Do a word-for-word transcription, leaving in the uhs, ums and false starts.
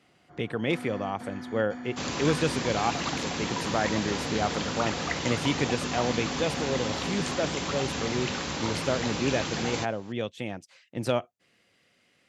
Baker Mayfield offense, where it, it was just a good offense. If they could survive injuries to the offensive line, and if he could just elevate just a little, a few special plays per week, he was starting to do that, then they had a real chance. And so